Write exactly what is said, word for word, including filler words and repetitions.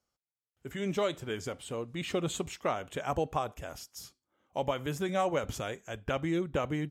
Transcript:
If you enjoyed today's episode, be sure to subscribe to Apple Podcasts or by visiting our website at w w w